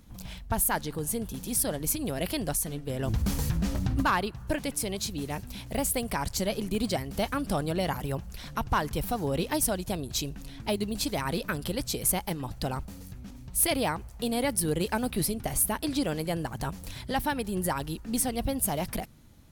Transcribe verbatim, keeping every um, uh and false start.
Passaggi consentiti solo alle signore che indossano il velo. Bari, protezione civile. Resta in carcere il dirigente Antonio Lerario. Appalti e favori ai soliti amici. Ai domiciliari anche Leccese e Mottola. Serie A, i nerazzurri hanno chiuso in testa il girone di andata. La fame di Inzaghi, bisogna pensare a Crepes.